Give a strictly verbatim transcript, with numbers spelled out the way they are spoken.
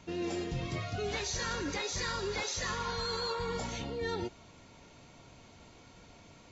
燃烧燃烧燃烧。